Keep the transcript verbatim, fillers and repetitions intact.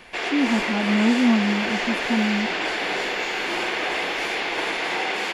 She had had no warning that this was coming.